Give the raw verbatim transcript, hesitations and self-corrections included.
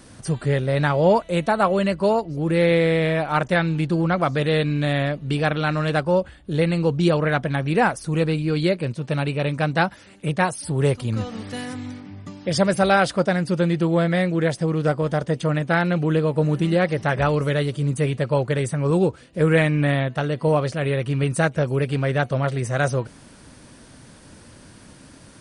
Zuk lehenago, eta dagoeneko gure artean ditugunak, ba, beren e, bigarren lan honetako lehenengo bi aurrerapenak dira, zure begi hoiek entzuten ari garen kanta, eta zurekin. Esan bezala askotan entzuten ditugu hemen gure asteburutako tartetxo honetan bulegoko mutilak eta gaur beraiekin hitz egiteko aukera izango dugu. Euren e, taldeko abeslariarekin behintzat gurekin bai da Tomas Lizarazok.